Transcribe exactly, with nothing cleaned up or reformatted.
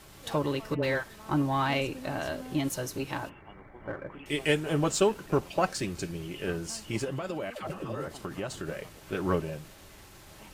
totally clear on why uh, Ian says we have. And, and what's so perplexing to me is, he said, and by the way, I talked to another expert yesterday that wrote in,